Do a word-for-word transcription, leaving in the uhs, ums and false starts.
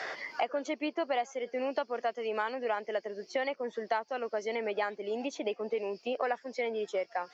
È concepito per essere tenuto a portata di mano durante la traduzione e consultato all'occasione mediante l'indice dei contenuti o la funzione di ricerca.